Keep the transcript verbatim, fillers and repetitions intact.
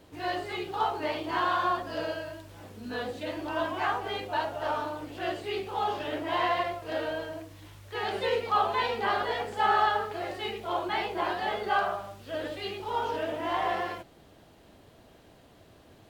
Je suis trop gaillarde, monsieur ne regardez pas tant, je suis trop jeunette, que je suis trop maynarde de ça, que je suis trop maynarde de là, je suis trop jeunette.